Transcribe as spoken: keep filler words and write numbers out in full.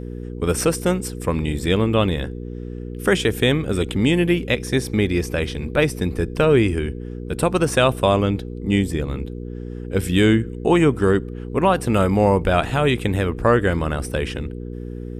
with assistance from New Zealand On Air. Fresh F M is a community access media station based in Te Tauihu, the top of the South Island, New Zealand. If you or your group would like to know more about how you can have a program on our station,